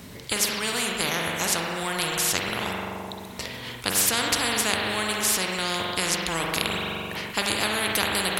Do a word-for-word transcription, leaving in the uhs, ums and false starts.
is really there as a warning signal. But sometimes that warning signal is broken. Have you ever gotten in a